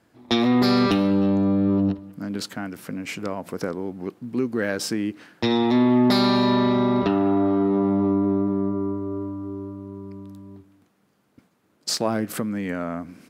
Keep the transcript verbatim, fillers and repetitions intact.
And just kind of finish it off with that little bluegrassy. Slide from the uh,